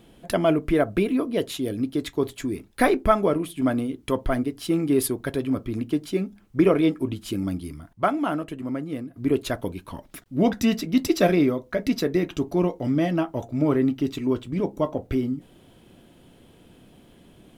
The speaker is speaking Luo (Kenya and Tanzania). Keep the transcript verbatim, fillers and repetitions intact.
Tamalo piero abiriyo gi achiel nikech koth chwe. Ka ipango arus jumani to pange chieng' ngeso kata jumapil nikech chieng' biro rieny odiechieng' mangima. Bang' mano to juma manyien biro chako gi koth. Wuok tich gi tich ariyo ka tich adek to koro omena ok more nikech luoch biro kwako piny.